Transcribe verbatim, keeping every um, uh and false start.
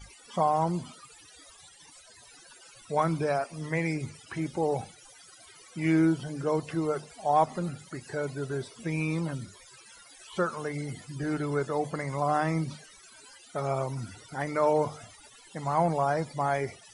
Psalms, one that many people use and go to it often because of this theme, and certainly due to its opening lines. Um, I know in my own life, my